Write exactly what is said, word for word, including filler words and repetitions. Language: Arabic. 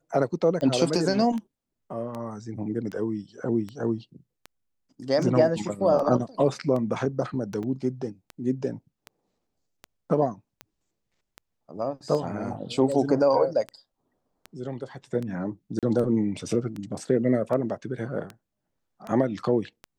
انا كنت اقول لك انت على شفت ماجد الم... زينهم؟ اه زينهم جامد قوي قوي قوي. جامد زينهم يعني اشوفه على انا ضغطك. اصلا بحب احمد داوود جدا جدا طبعا خلاص طبعا. شوفه زينهم كده واقول ده لك. زينهم ده في حته تانية يا عم. زينهم ده من المسلسلات المصريه اللي انا فعلا بعتبرها عمل قوي.